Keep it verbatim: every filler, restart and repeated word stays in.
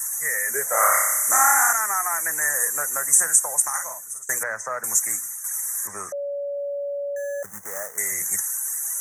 herinde, der... Nej, nej, nej, nej, men øh, når, når de selv står og snakker om det, så tænker jeg, så er det måske, du ved, fordi det er øh, et